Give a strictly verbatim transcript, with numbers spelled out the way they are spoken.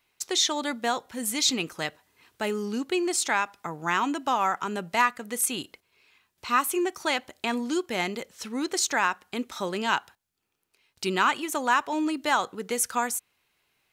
the shoulder belt positioning clip by looping the strap around the bar on the back of the seat, passing the clip and loop end through the strap and pulling up. Do not use a lap-only belt with this car seat.